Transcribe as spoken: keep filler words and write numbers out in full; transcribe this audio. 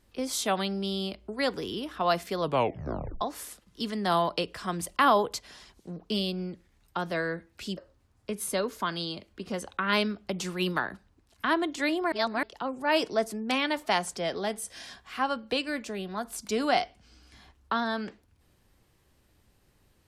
is showing me really how I feel about myself, even though it comes out in other people. It's so funny because I'm a dreamer. I'm a dreamer. All right, let's manifest it. Let's have a bigger dream. Let's do it. Um,